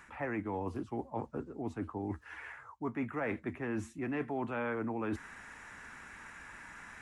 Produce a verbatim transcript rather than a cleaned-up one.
Périgord, it's also called, would be great because you're near Bordeaux and all those